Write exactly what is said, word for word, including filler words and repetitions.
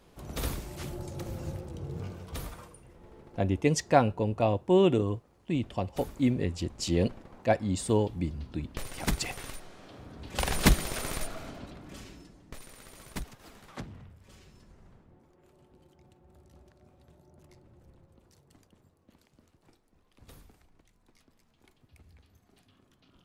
但伫顶一讲讲到保罗对传福音的热情，甲伊所面对的挑战。